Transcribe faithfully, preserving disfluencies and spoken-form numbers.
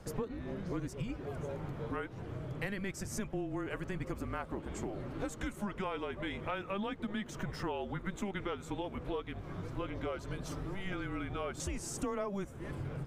Let's put where this E, right? And it makes it simple where everything becomes a macro control. That's good for a guy like me. I, I like the mix control. We've been talking about this a lot with plugin, plugin guys. I mean, it's really, really nice. So you start out with